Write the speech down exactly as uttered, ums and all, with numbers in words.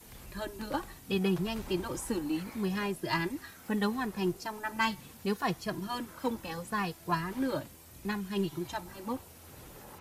hơn nữa để đẩy nhanh tiến độ xử lý mười hai dự án, phấn đấu hoàn thành trong năm nay, nếu phải chậm hơn không kéo dài quá nửa năm hai nghìn không trăm hai mươi mốt.